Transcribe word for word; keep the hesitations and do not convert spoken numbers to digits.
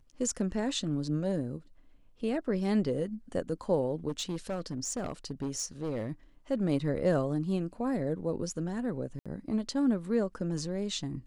His compassion was moved. He apprehended that the cold, which he felt himself to be severe, had made her ill, and he inquired what was the matter with her, in a tone of real commiseration.